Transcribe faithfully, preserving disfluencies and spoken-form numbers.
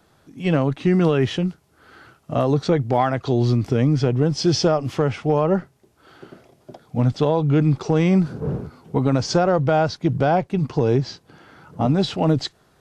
you know, accumulation. Uh, looks like barnacles and things. I'd rinse this out in fresh water. When it's all good and clean, we're going to set our basket back in place. On this one, it's